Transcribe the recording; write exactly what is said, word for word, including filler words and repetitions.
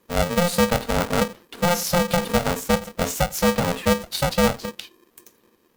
deux cent quatre-vingt-un, trois cent quatre-vingt-sept et sept cent quarante-huit sont identiques.